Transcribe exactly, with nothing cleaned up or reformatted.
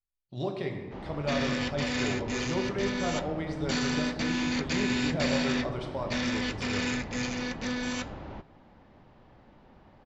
looking coming out of high school? Was Notre Dame kind of always the, the destination for you? Did you have other, other spots you were considering?